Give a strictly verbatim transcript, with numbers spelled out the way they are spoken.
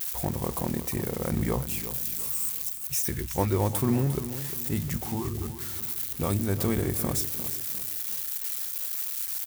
prendre quand on était à New York. Il s'était fait prendre devant tout le monde et du coup, euh, l'organisateur il avait fait un